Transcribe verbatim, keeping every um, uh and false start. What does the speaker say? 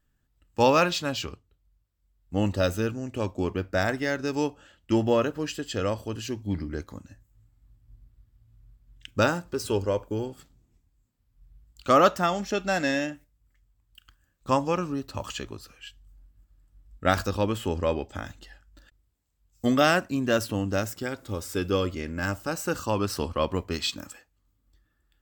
باورش نشد. منتظر مون تا گربه برگرده و دوباره پشت چراغ خودشو گلوله کنه. بعد به سهراب گفت کارات تموم شد ننه؟ کاموا رو روی تاقچه گذاشت. رخت خواب سهراب رو پهن کرد. اونقدر این دست و اون دست کرد تا صدای نفس خواب سهراب رو بشنوه.